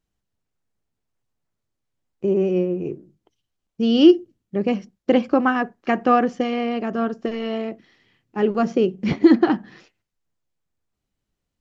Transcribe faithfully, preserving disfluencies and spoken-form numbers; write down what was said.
Eh, sí, creo que es tres coma catorce, catorce, algo así.